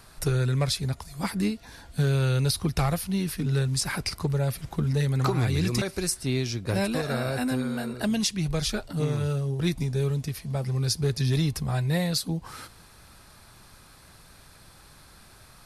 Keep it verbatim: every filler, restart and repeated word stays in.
للمرشي نقضي وحدي. الناس كل تعرفني في المساحات الكبرى في الكل دائما مع عائلتي برستيج. لا, لا انا ما نشبه برشا. وريتني داير انت في بعض المناسبات جريت مع الناس و